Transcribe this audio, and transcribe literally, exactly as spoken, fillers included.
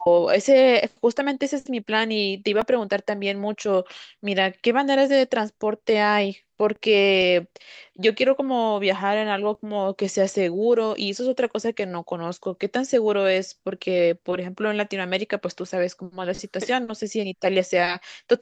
O ese, justamente ese es mi plan y te iba a preguntar también mucho, mira, ¿qué maneras de transporte hay? Porque yo quiero como viajar en algo como que sea seguro y eso es otra cosa que no conozco. ¿Qué tan seguro es? Porque, por ejemplo, en Latinoamérica, pues tú sabes cómo es la situación. No sé si en Italia sea